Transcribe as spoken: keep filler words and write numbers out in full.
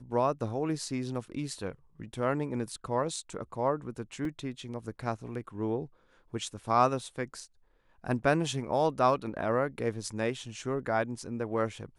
brought the holy season of Easter, returning in its course to accord with the true teaching of the Catholic rule, which the Fathers fixed, and banishing all doubt and error, gave his nation sure guidance in their worship.